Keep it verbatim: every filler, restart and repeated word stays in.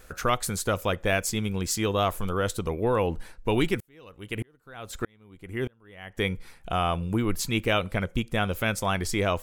trucks and stuff like that, seemingly sealed off from the rest of the world, but we could feel it. We could hear the crowd screaming. We could hear them reacting. Um, we would sneak out and kind of peek down the fence line to see how